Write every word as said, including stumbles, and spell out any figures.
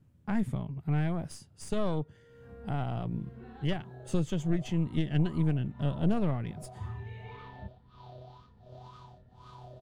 iPhone, on iOS. So, um, yeah. So it's just reaching even an, uh, another audience.